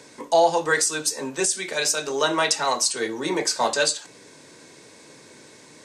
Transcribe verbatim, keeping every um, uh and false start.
All hell breaks loose, and this week I decided to lend my talents to a remix contest.